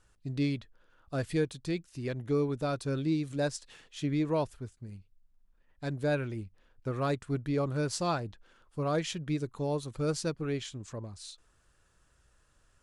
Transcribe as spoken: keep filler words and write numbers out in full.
Indeed, I fear to take thee and go without her leave, lest she be wroth with me. And verily, the right would be on her side, for I should be the cause of her separation from us.